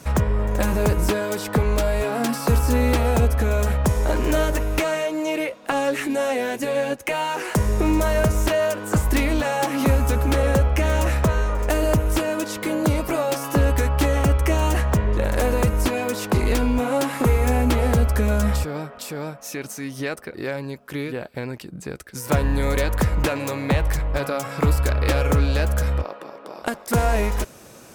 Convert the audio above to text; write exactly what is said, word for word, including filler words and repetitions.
Эта девочка моя сердцеедка, она такая нереальная, детка. В мое сердце стреляет так метко. Эта девочка не просто кокетка, для этой девочки я марионетка. Чё, чё, сердцеедка, я не крит, я Энакид, детка. Звоню редко, да но метко, это русская рулетка. А твои